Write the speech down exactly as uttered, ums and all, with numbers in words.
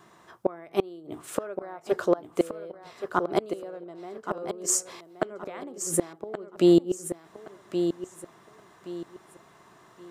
or any you know, photographs are collected, photographs are collected. Um, any other mementos. Um, any other An organic example would be, be, be